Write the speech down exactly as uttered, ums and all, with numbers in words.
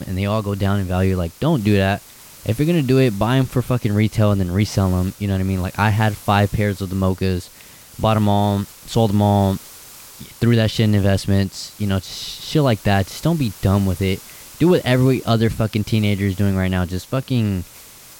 and they all go down in value. Like, don't do that. If you're gonna do it, buy them for fucking retail and then resell them. You know what I mean? Like, I had five pairs of the mochas, bought them all, sold them all, threw that shit in investments. You know, shit like that. Just don't be dumb with it. Do what every other fucking teenager is doing right now. Just fucking